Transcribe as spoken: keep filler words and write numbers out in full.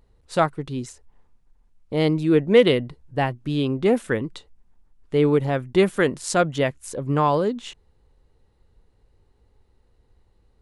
Socrates: And you admitted that being different, they would have different subjects of knowledge?